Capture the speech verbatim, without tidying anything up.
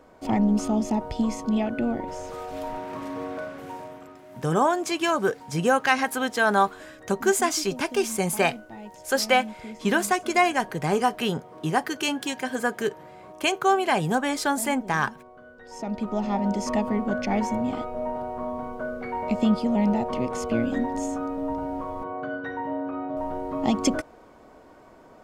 find themselves at peace in the outdoors. ドローン事業部事業開発部長の徳指武先生、そして弘前大学大学院医学研究科附属健康未来イノベーションセンター。 Some people haven't discovered what drives them yet. I think you learn that through experience. I like to